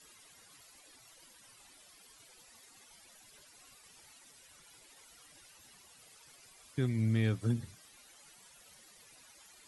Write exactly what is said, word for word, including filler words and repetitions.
Que medo.